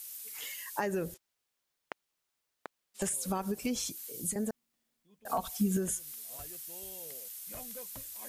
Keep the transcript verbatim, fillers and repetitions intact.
Also, das war wirklich sensationell. Auch dieses